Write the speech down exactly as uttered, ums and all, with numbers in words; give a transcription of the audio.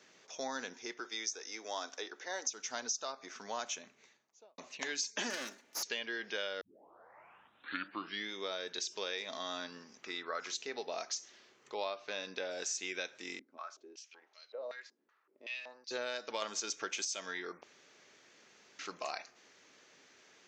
porn and pay-per-views that you want that your parents are trying to stop you from watching. So here's standard uh, pay-per-view uh, display on the Rogers cable box. Go off and uh, see that the cost is thirty-five dollars, and uh, at the bottom it says purchase summary or for buy.